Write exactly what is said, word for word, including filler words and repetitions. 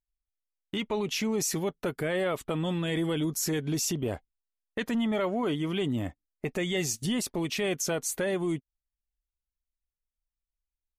И получилась вот такая автономная революция для себя. Это не мировое явление, это я здесь, получается, отстаиваю